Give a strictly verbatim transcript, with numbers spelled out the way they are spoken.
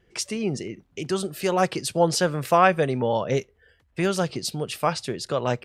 sixteens, it, it doesn't feel like it's one seventy-five anymore. It feels like it's much faster. It's got like